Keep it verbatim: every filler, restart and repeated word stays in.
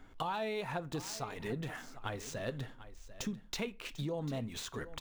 I have decided, I said, to take your manuscript